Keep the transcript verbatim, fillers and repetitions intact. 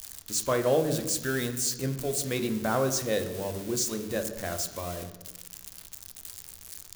Despite all his experience, impulse made him bow his head while the whistling death passed by.